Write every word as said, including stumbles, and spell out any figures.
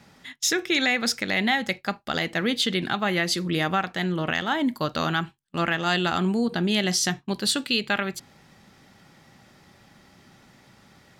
Sookie leivoskelee näytekappaleita Richardin avajaisjuhlia varten Lorelain kotona. Lorelailla on muuta mielessä, mutta Sookie tarvitsee